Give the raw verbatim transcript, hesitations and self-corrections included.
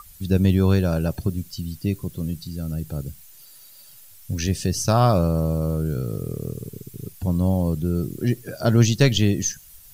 d'améliorer la, la productivité quand on utilisait un iPad. Donc j'ai fait ça euh, pendant de à Logitech. J'ai